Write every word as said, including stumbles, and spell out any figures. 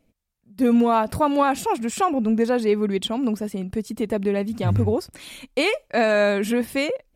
deux mois, trois mois, change de chambre. Donc déjà, j'ai évolué de chambre. Donc ça, c'est une petite étape de la vie qui est un mmh. peu grosse. Et euh, je fais